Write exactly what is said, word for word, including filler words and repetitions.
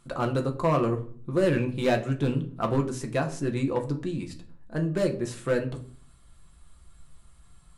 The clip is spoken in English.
under the collar, wherein he had written about the sagacity of the beast and begged his friend to